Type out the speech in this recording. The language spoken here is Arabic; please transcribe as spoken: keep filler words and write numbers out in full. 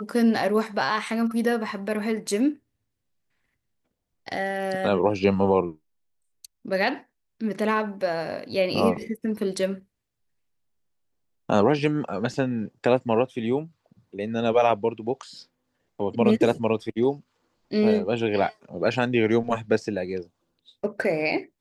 ممكن اروح بقى حاجة مفيدة، بحب اروح الجيم. أه. انا بروح الجيم برضه. بجد؟ بتلعب آه، يعني ايه اه، السيستم في الجيم؟ انا بروح الجيم مثلا ثلاث مرات في اليوم، لان انا بلعب برضه بوكس. هو بتمرن ثلاث مرات في اليوم. امم. فمبقاش غير ما بقاش عندي غير يوم واحد بس اللي اجازه. اوكي.